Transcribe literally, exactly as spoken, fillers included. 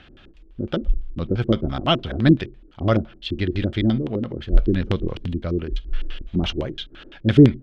¿No está? No te hace falta nada más, realmente. Ahora, si quieres ir afinando, bueno, pues ya tienes otros indicadores más guays. En fin.